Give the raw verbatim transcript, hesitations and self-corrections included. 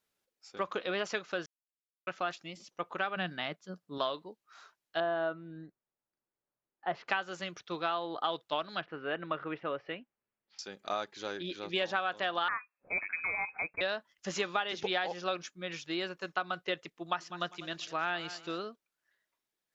Procura, eu já sei o que fazer. Para falaste nisso, procurava na net logo um, as casas em Portugal autónomas, estás a ver? Numa revista assim. Sim, ah, que já, e já viajava até lá, fazia várias tipo, viagens oh. logo nos primeiros dias a tentar manter tipo, o máximo de mantimentos lá e isso tudo.